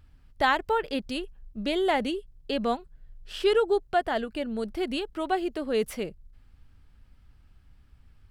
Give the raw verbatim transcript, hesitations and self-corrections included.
তারপর এটি বেল্লারি এবং সিরুগুপ্পা তালুকের মধ্যে দিয়ে প্রবাহিত হয়েছে।